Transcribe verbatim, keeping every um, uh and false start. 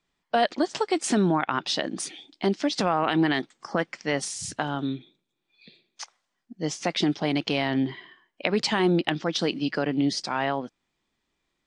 But let's look at some more options. And first of all, I'm going to click this, um, this section plane again. Every time, unfortunately, you go to New Style,